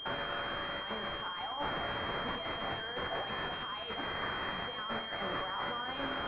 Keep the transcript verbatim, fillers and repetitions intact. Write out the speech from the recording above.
iron tile to get the dirt like tied down there in the grout line.